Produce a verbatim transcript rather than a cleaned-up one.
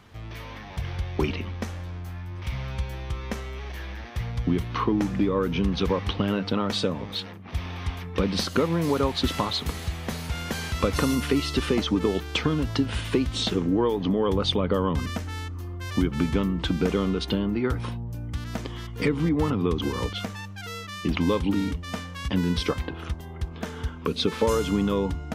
Waiting. We have probed the origins of our planet and ourselves by discovering what else is possible, by coming face to face with alternative fates of worlds more or less like our own. We have begun to better understand the Earth. Every one of those worlds is lovely and instructive. But so far as we know,